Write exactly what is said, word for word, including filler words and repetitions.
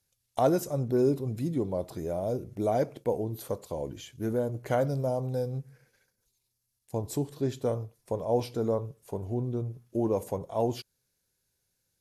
Alles an Bild- und Videomaterial bleibt bei uns vertraulich. Wir werden keine Namen nennen von Zuchtrichtern, von Ausstellern, von Hunden oder von Ausstellern.